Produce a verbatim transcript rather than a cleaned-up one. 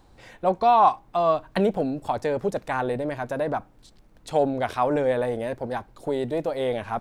แล้วก็เอ่ออันนี้ผมขอเจอผู้จัดการเลยได้ไหมครับจะได้แบบชมกับเขาเลยอะไรอย่างเงี้ยผมอยากคุยด้วยตัวเองอะครับ